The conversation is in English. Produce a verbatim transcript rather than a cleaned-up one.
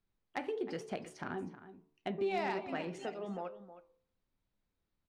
I think it just takes time and being yeah, in a place a little more.